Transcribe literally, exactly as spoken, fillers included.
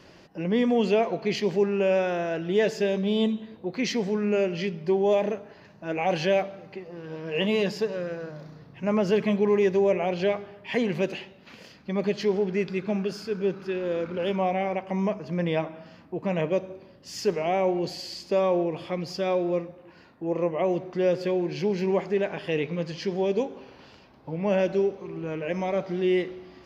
الميموزة وكيشوفوا الياسمين وكيشوفوا الجد الدوار العرجاء. يعني حنا مازال كنقولوا ليه دوار العرجاء حي الفتح. كما كتشوفوا بديت لكم بس بالعمارة رقم ثمانية وكنهبط السبعة والستة والخمسة والربعة والثلاثة والجوج والواحد إلى آخره. كما تشوفوا هادو هما هادو العمارات اللي